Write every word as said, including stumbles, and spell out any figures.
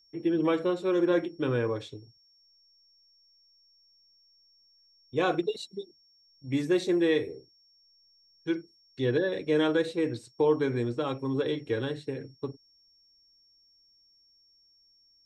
Gittiğimiz maçtan sonra bir daha gitmemeye başladım. Ya bir de şimdi bizde şimdi Türkiye'de genelde şeydir, spor dediğimizde aklımıza ilk gelen şey fut-